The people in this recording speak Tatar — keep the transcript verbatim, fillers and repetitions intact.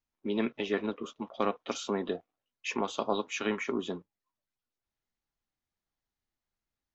Минем әҗәрне дустым карап торсын иде, ичмаса алып чыгыймчы үзем.